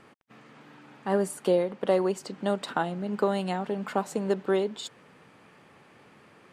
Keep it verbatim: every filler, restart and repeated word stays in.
I was scared, but I wasted no time in going out and crossing the bridge.